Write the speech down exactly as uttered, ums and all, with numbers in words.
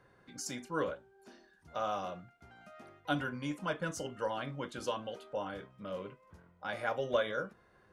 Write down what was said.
You can see through it. Um, underneath my pencil drawing, which is on multiply mode, I have a layer.